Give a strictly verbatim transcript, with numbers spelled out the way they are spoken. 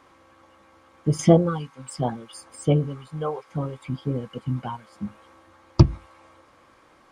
The Semais themselves say there is no authority here but embarrassment.